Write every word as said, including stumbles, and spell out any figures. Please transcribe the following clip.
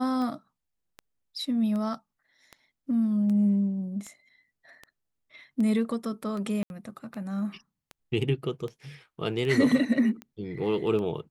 あ、趣味は、うーん、寝ることとゲームとかかな。寝ること、まあ、寝るのは、うん、お俺も